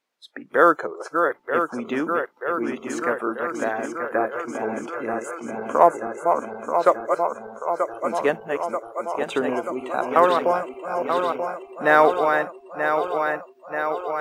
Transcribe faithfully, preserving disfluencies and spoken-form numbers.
Speed Barracuda. That's great. If we do, if we discover that that component is the problem. Once again, alternatively tap. Now one, now one, now one, now one.